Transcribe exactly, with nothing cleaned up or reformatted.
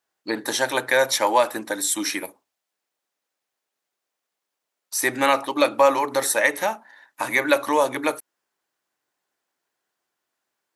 انت شكلك كده اتشوقت انت للسوشي ده. سيبني انا اطلب لك بقى الاوردر ساعتها. هجيب لك رو هجيب لك.